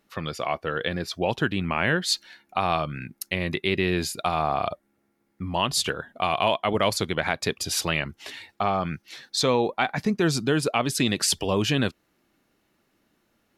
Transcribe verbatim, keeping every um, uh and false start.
from this author, and it's Walter Dean Myers. Um, and it is uh, Monster. Uh, I would also give a hat tip to Slam. Um, so I, I think there's there's obviously an explosion of